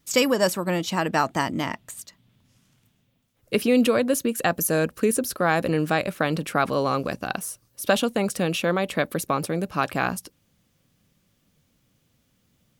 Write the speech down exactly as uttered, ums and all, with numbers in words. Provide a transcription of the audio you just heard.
Stay with us. We're going to chat about that next. If you enjoyed this week's episode, please subscribe and invite a friend to travel along with us. Special thanks to Insure My Trip for sponsoring the podcast.